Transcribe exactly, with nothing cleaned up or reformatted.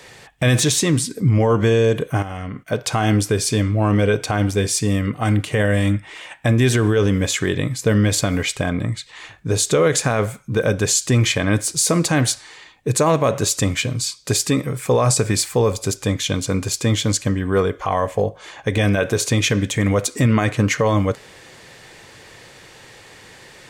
And it just seems morbid. Um, at times they seem morbid. At times they seem uncaring. And these are really misreadings. They're misunderstandings. The Stoics have the, a distinction. And it's sometimes, it's all about distinctions. Distinct philosophy is full of distinctions, and distinctions can be really powerful. Again, that distinction between what's in my control and what